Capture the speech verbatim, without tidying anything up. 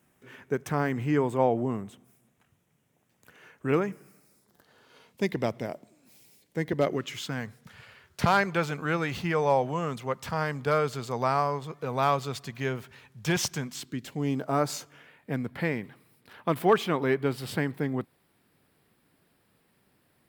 that time heals all wounds. Really? Think about that. Think about what you're saying. Time doesn't really heal all wounds. What time does is allows, allows us to give distance between us and the pain. Unfortunately, it does the same thing with